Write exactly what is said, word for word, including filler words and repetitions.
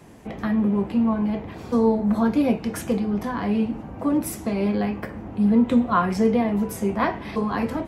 and working on it. So बहुत ही hectic schedule था. I couldn't spare like even two hours a day, I would say that. So I thought